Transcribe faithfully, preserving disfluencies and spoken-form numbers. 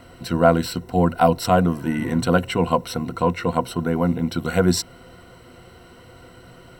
to rally support outside of the intellectual hubs and the cultural hubs, so they went into the heavy